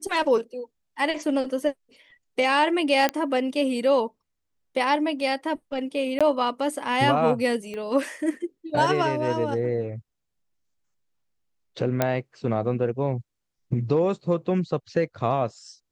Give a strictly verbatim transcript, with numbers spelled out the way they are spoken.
मैं बोलती हूँ। अरे सुनो तो सही। प्यार में गया था बन के हीरो, प्यार में गया था बन के हीरो, वापस आया हो वाह। गया जीरो। वाह अरे वाह रे रे वाह रे रे। वाह। चल मैं एक सुनाता हूँ तेरे को। दोस्त हो तुम सबसे खास,